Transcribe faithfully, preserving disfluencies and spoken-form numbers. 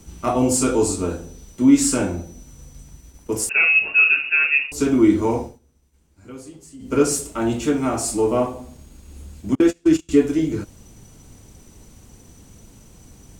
A on se ozve, tu jsem. Odsleduj ho, hrozící prst a ničerná slova, budeš-li štědrý k